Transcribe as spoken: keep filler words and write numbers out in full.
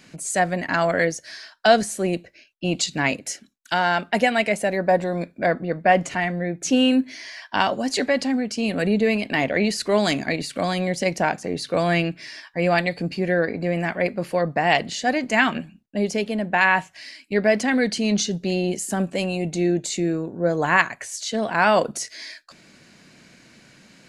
seven hours of sleep each night. Um, again, like I said, your bedroom or your bedtime routine. Uh, what's your bedtime routine? What are you doing at night? Are you scrolling? Are you scrolling your TikToks? Are you scrolling? Are you on your computer? Are you doing that right before bed? Shut it down. Are you taking a bath? Your bedtime routine should be something you do to relax, chill out.